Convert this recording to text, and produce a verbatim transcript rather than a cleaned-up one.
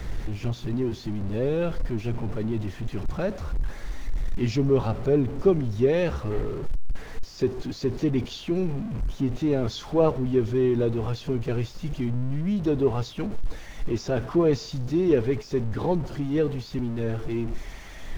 j'enseignais au séminaire, que j'accompagnais des futurs prêtres. Et je me rappelle comme hier euh, cette, cette élection qui était un soir où il y avait l'adoration eucharistique et une nuit d'adoration. Et ça a coïncidé avec cette grande prière du séminaire. Et